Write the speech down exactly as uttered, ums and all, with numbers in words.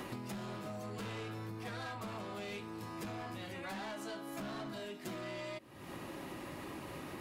Come awake, come awake, come and rise up from the grave.